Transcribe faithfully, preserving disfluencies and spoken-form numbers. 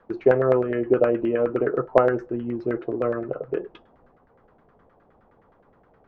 is generally a good idea, but it requires the user to learn a bit.